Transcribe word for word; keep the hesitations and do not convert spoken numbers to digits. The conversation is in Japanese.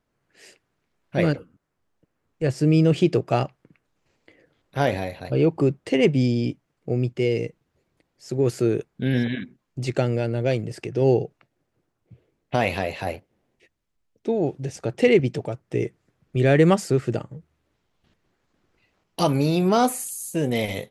まあ、はい。休みの日とか、はいはいはい。よくテレビを見て過ごすうんうん。時間が長いんですけど、はいはいはい。どうですか？テレビとかって見られます普段？あ、見ますね。